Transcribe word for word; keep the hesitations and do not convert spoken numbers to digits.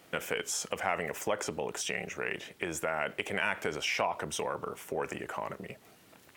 benefits of having a flexible exchange rate is that it can act as a shock absorber for the economy.